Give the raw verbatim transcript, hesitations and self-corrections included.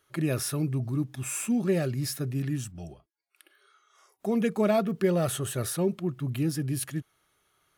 criação do Grupo Surrealista de Lisboa. Condecorado pela Associação Portuguesa de Escritores.